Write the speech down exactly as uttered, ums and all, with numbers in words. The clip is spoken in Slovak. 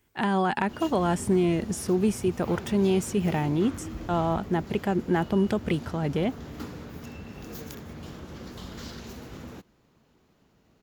Ale ako vlastne súvisí to určenie si hraníc, uh, napríklad na tomto príklade?